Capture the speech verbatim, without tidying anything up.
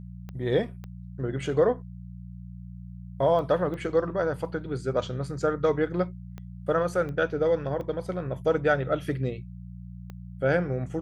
بايه؟ ما بيجيبش ايجاره. اه انت عارف ما بيجيبش ايجاره بقى الفتره دي بالذات عشان مثلا سعر الدواء بيغلى. فانا مثلا بعت دواء النهارده مثلا نفترض يعني ب ألف جنيه، فاهم؟ والمفروض